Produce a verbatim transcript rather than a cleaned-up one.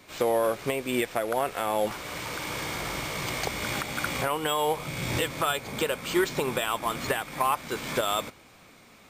Or maybe if I want, I'll... I don't know if I can get a piercing valve on that process stub.